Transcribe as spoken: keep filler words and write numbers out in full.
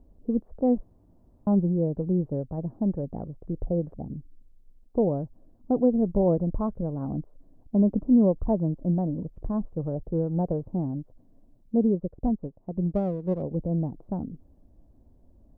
He would scarce pounds a year to lose her by the hundred that was to be paid for them. For, what with her board and pocket allowance, and the continual presents in money which passed to her through her mother's hands, Lydia's expenses had been very little within that sum.